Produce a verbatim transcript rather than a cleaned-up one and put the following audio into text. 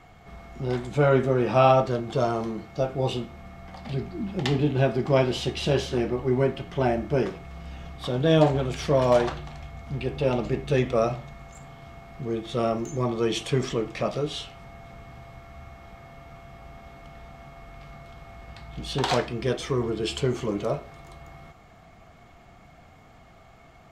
very, very hard, and um, that wasn't, the, we didn't have the greatest success there, but we went to plan B. So now I'm going to try and get down a bit deeper with um, one of these two flute cutters and see if I can get through with this two fluter.